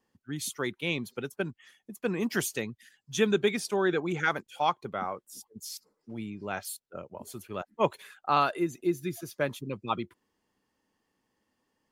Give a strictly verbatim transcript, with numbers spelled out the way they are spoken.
three straight games, but it's been it's been interesting. Jim, the biggest story that we haven't talked about since we last uh, well since we last spoke uh, is is the suspension of Bobby.